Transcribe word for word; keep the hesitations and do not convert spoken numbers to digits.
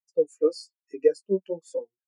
Gaston Floss et Gaston Tong Sang.